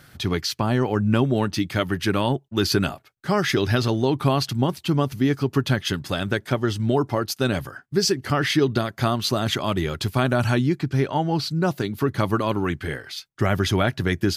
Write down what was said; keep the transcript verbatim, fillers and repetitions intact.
To expire or no warranty coverage at all? Listen up. CarShield has a low-cost month-to-month vehicle protection plan that covers more parts than ever. Visit carshield.com slash audio to find out how you could pay almost nothing for covered auto repairs. Drivers who activate this